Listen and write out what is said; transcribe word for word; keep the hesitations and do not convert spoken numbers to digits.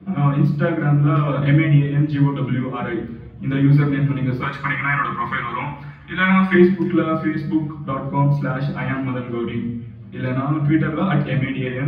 இன்ஸ்டாகிராமில் எம்ஏடிஏ எம்ஜிஓடபிள்யூஆர்ஐ இந்த user name நீங்கள் சர்ச் பண்ணிங்கன்னா என்னோட ப்ரொஃபைல் வரும். இல்லைனா ஃபேஸ்புக்கில் Facebook dot com slash IIM Madan Gowri, இல்லைனா ட்விட்டரில் அட் எம்ஏடிஏஎம்